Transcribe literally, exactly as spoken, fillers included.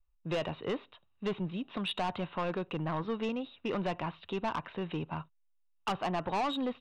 Wer das ist, wissen Sie zum Start der Folge genauso wenig wie unser Gastgeber Axel Weber. Aus einer Branchenliste